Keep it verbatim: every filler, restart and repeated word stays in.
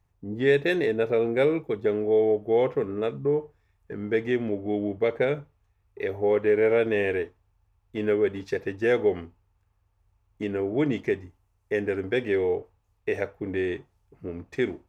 Njiyeten e natal ngal ko jangowo goto naddo mbege Mugobu Baka e hoodere ranere ina waɗi cete jeegom ina woni kadi e nder mbege o e hakkunde mum teru